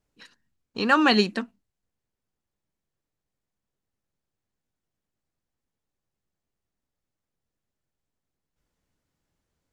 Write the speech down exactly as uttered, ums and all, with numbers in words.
Y no, Melito.